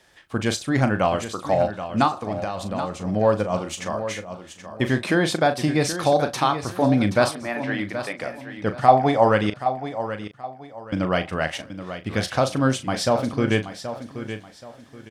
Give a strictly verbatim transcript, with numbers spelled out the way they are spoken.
for just three hundred dollars per call, not the one thousand dollars or more that others charge. If you're curious about Tegas, call the top performing investment manager you can think of. They're probably already probably already probably already in the right direction, because customers, myself included, myself included, myself included